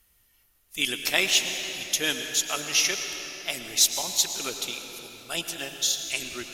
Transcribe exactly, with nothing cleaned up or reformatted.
The location determines ownership and responsibility for maintenance and repair.